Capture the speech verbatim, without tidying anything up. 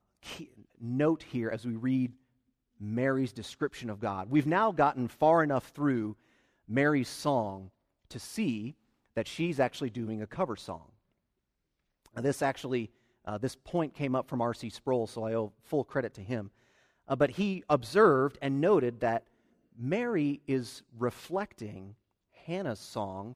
key note here as we read Mary's description of God. We've now gotten far enough through Mary's song to see that she's actually doing a cover song. Now this actually, uh, this point came up from R C Sproul, so I owe full credit to him. Uh, but he observed and noted that Mary is reflecting Hannah's song